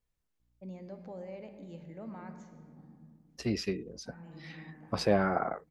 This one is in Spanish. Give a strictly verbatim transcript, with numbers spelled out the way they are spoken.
teniendo poder y es lo máximo. Sí, sí, o sea, o sea,